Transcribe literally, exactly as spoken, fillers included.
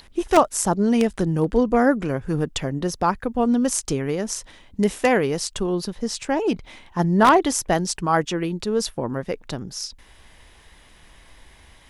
He thought suddenly of the noble burglar who had turned his back upon the mysterious, nefarious tools of his trade, and now dispensed margarine to his former victims.